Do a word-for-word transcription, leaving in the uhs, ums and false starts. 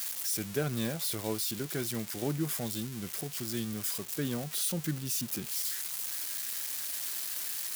Cette dernière sera aussi l'occasion pour Audiofanzine de proposer une offre payante sans publicité.